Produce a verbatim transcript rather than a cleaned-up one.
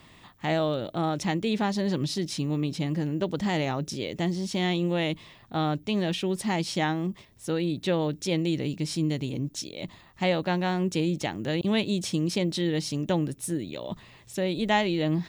还有呃产地发生什么事情，我们以前可能都不太了解，但是现在因为呃订了蔬菜箱，所以就建立了一个新的连结。还有刚刚杰毅讲的，因为疫情限制了行动的自由，所以意大利人